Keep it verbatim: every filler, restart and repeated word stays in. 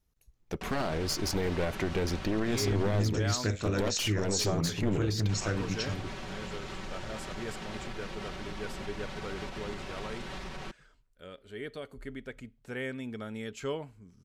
The prize is named after Desiderius Erasmus, a Dutch Renaissance humanist. Že je to ako keby taký tréning na niečo,